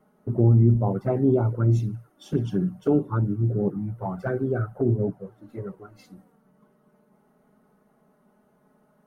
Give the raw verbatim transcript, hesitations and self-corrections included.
中国与保加利亚关系是指中华民国与保加利亚共和国之间的关系。